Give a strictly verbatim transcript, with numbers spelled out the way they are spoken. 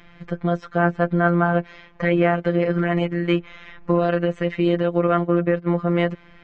tutması satın almagy taýýardlygy elan edildi. Bu arada Sefiyede Gurban Gulberdi Muhammedow